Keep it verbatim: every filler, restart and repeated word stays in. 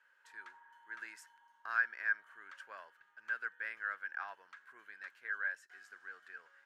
two. Released I'm Am Crew twelve, another banger of an album proving that K R S is the real deal.